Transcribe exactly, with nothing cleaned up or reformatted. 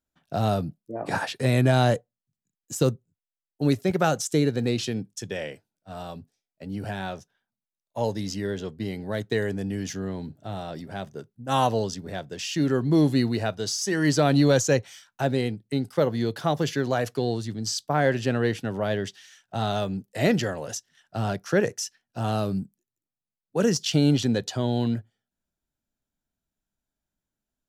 Um, yeah. Gosh. And uh, so when we think about state of the nation today, um, and you have all these years of being right there in the newsroom, uh, you have the novels, you have the Shooter movie, we have the series on U S A. I mean, incredible. You accomplished your life goals. You've inspired a generation of writers um, and journalists, uh, critics. Um, what has changed in the tone